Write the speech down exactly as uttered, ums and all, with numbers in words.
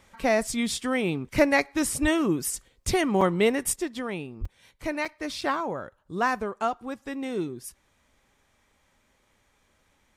Podcast you stream. Connect the snooze. ten more minutes to dream. Connect the shower. Lather up with the news.